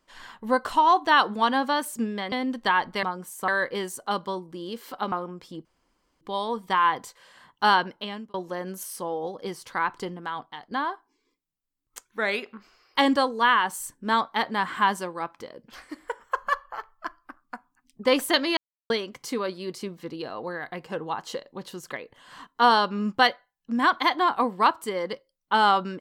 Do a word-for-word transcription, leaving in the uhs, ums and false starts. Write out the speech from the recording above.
Recall that one of us mentioned that there amongst there is a belief among people that um, Anne Boleyn's soul is trapped in Mount Etna. Right. And alas, Mount Etna has erupted. They sent me a link to a YouTube video where I could watch it, which was great. Um, but Mount Etna erupted um,